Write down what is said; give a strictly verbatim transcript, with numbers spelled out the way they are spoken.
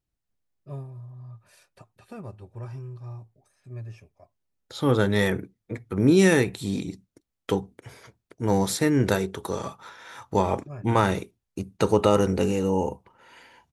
ああ、た、例えばどこら辺がおすすめでしょうか？そうだね。やっぱ宮城との仙台とかははい。前行ったことあるんだけど、